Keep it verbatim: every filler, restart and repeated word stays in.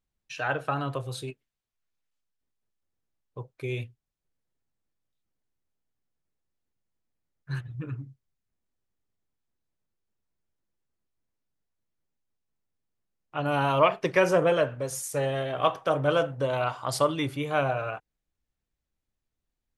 مش عارف عنها تفاصيل. اوكي. انا رحت كذا بلد، بس آه، اكتر بلد آه، حصل لي فيها